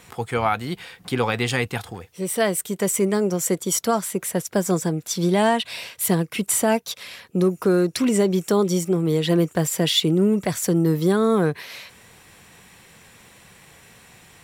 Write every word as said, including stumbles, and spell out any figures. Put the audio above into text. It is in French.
Le procureur a dit qu'il aurait déjà été retrouvé. C'est ça, ce qui est assez dingue dans cette histoire, c'est que ça se passe dans un petit village, c'est un cul-de-sac, donc euh, tous les habitants disent non mais il n'y a jamais de passage chez nous, personne ne vient... Euh,